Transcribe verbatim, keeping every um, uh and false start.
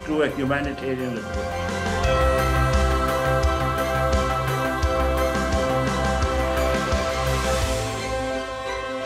through a humanitarian approach.